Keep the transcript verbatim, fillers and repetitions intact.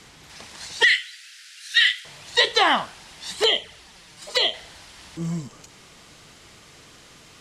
Sit! Sit! Sit down! Sit! Sit! Ooh.